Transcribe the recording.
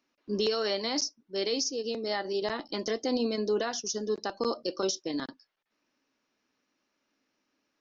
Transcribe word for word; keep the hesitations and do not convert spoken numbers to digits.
Dioenez, bereizi egin behar dira entretenimendura zuzendutako ekoizpenak.